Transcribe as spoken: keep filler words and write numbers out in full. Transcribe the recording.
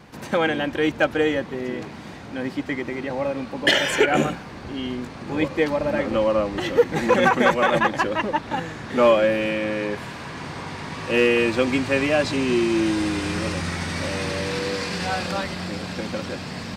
Bueno, en la entrevista previa te, nos dijiste que te querías guardar un poco para ese gama y pudiste guardar algo. No guarda mucho, no, no guarda mucho. No, eh, eh, son quince días y bueno, eh, gracias.